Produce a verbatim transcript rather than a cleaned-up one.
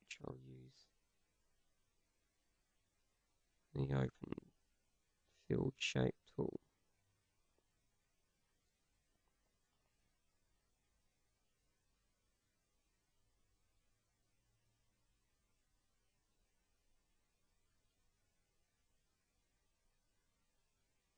Control use. The open field shape tool.